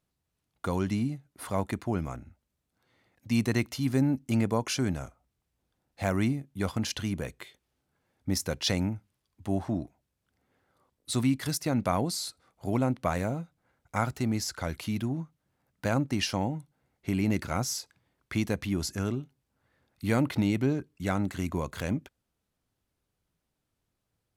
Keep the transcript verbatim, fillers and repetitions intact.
Goldie, Frauke Pohlmann. Die Detektivin Ingeborg Schöner. Harry, Jochen Striebeck. Mister Cheng, Bo Hu. Sowie Christian Baus, Roland Bayer, Artemis Kalkidu, Bernd Deschamps, Helene Grass, Peter Pius Irl, Jörn Knebel, Jan Gregor Kremp,